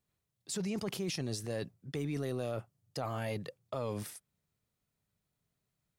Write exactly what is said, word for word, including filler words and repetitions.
So the implication is that baby Layla died of